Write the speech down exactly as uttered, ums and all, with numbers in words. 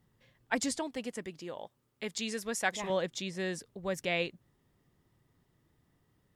I just don't think it's a big deal. If Jesus was sexual, yeah. if Jesus was gay,